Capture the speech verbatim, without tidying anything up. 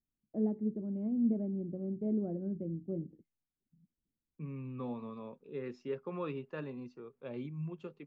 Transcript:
la criptomoneda independientemente del lugar donde te encuentres. No, no, no. Eh, sí es como dijiste al inicio, hay muchos tipos